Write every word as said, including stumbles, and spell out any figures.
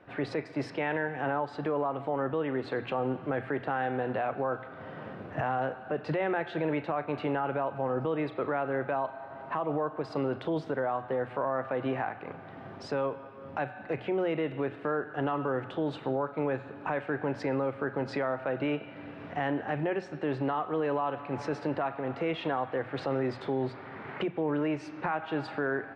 three sixty scanner, and I also do a lot of vulnerability research on my free time and at work. Uh, but today I'm actually going to be talking to you not about vulnerabilities, but rather about how to work with some of the tools that are out there for R F I D hacking. So I've accumulated with Vert a number of tools for working with high frequency and low frequency R F I D, and I've noticed that there's not really a lot of consistent documentation out there for some of these tools. People release patches for